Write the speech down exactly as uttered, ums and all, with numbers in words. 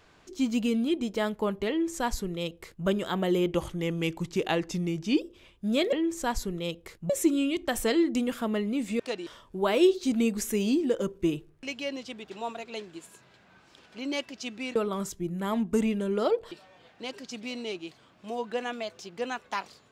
ci jigéen ñi di jànkonteel saa su nekk ba ñu amalee dox nemmeeku ci altine ji ñenn saa su nekk si ñu ñu tasal di ñu xamal ni vieux kër yi waaye ci néegu sëy yi la ëppee. li génn ci biti moom rek lañ gis li nekk ci biir violence bi naam bëri na lool nekk ci biir néegi moo gën a metti gën a tar.